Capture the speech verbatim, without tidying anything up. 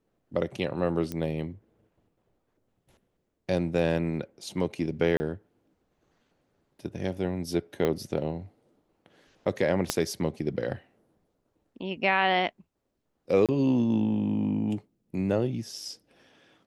but I can't remember his name. And then Smokey the Bear. Did they have their own zip codes, though? Okay, I'm going to say Smokey the Bear. You got it. Oh, nice.